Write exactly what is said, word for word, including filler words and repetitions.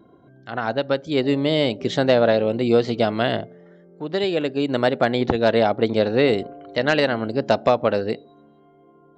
ஆனால் அதை பற்றி எதுவுமே கிருஷ்ணதேவராயர் வந்து யோசிக்காமல் குதிரைகளுக்கு இந்த மாதிரி பண்ணிக்கிட்டு இருக்காரு அப்படிங்கிறது தெனாலிராமனுக்கு தப்பாக படுது.